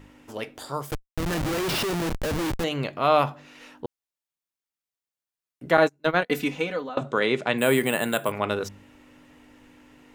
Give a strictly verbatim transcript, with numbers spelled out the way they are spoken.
like perfect integration with everything. Uh guys, no matter if you hate or love Brave, I know you're gonna end up on one of this.